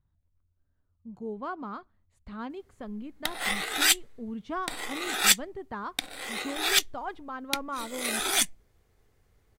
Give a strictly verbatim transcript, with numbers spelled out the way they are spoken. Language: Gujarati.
ગોવામાં સ્થાનિક સંગીતના પ્રત્યેની ઊર્જા અને જીવંતતા જોઈએ તો જ માનવામાં આવે એમ છે.